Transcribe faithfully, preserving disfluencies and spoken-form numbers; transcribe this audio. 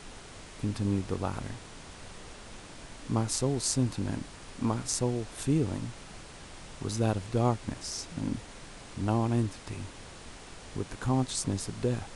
continued the latter. My sole sentiment, my sole feeling, was that of darkness and non-entity, with the consciousness of death.